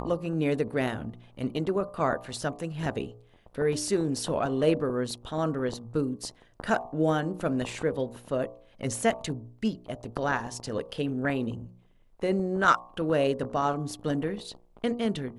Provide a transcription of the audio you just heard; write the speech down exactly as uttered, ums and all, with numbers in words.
looking near the ground and into a cart for something heavy, for he soon saw a laborer's ponderous boots cut one from the shriveled foot and set to beat at the glass till it came raining, then knocked away the bottom splinters and entered